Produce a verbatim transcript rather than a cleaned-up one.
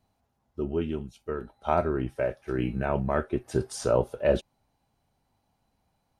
The Williamsburg Pottery Factory now markets itself as